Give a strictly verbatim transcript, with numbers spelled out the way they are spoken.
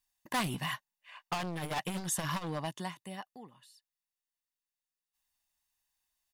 Päivä. Anna ja Elsa haluavat lähteä ulos.